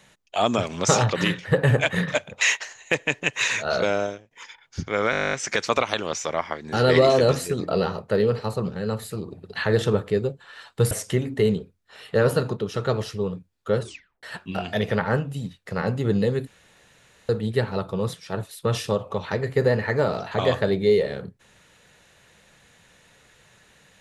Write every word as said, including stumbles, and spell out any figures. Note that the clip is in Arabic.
انا ممثل قدير. ف فبس كانت فترة حلوة الصراحة انا بالنسبة لي بقى في نفس ال... الإعدادي. انا تقريبا حصل معايا نفس الحاجه شبه كده، بس سكيل تاني. يعني مثلا كنت بشجع برشلونه كويس. مم. يعني كان عندي كان عندي برنامج بيجي على قناه مش عارف اسمها الشارقه حاجه كده، يعني حاجه حاجه اه. خليجيه يعني.